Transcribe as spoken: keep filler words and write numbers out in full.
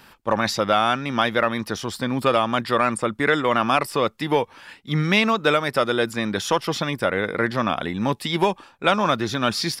Promessa da anni, mai veramente sostenuta dalla maggioranza al Pirellone, a marzo attivo in meno della metà delle aziende sociosanitarie regionali. Il motivo? La non adesione al sistema